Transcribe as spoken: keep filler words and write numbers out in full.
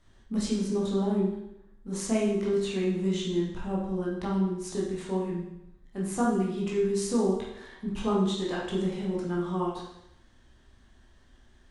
But he was not alone. The same glittering vision in purple and diamond stood before him, and suddenly he drew his sword and plunged it up to the hilt in her heart.